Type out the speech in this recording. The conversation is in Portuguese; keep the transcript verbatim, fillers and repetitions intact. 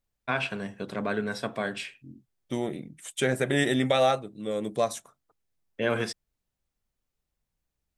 Caixa, né? Eu trabalho nessa parte. Tu, tu recebe ele, ele embalado no, no plástico. É, eu